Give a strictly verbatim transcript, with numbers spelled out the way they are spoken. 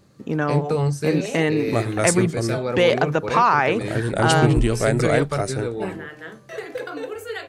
you know, and, Entonces, and eh, Machen das every Sinn empecé a von jugar bit of voleibol the por esto, porque pie. me dijo, allen um, Ansprüchen, die auf einen so siempre yo a partir de einprasseln. voleibol.